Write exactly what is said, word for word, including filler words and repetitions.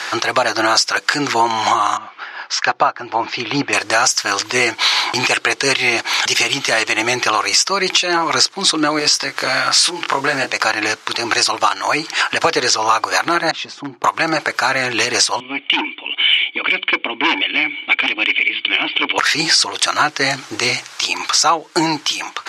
întrebarea dumneavoastră, când vom scăpa, când vom fi liberi de astfel de interpretări diferite a evenimentelor istorice, răspunsul meu este că sunt probleme pe care le putem rezolva noi, le poate rezolva guvernarea și sunt probleme pe care le rezolvă timpul. Eu cred că problemele la care vă referiți dumneavoastră vor fi soluționate de timp sau în timp.